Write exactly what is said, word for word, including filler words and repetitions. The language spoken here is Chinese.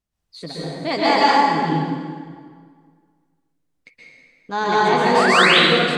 是的，很简单。那两三个